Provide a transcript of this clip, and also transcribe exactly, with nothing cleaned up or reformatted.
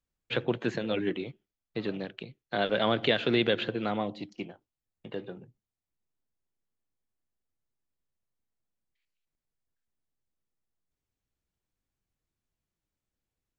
ব্যবসা করতেছেন অলরেডি, এই জন্য আর কি। আর আমার কি আসলে এই ব্যবসাতে নামা উচিত কিনা, এটার জন্য।